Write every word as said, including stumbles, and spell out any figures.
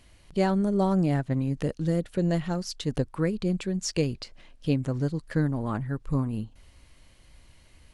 Down the long avenue that led from the house to the great entrance gate came the Little Colonel on her pony.